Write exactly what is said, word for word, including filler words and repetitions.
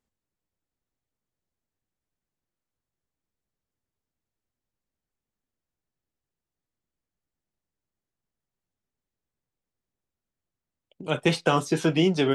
Ateş dansçısı deyince